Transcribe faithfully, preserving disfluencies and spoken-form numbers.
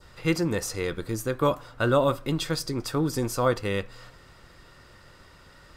hiddenness here, because they've got a lot of interesting tools inside here.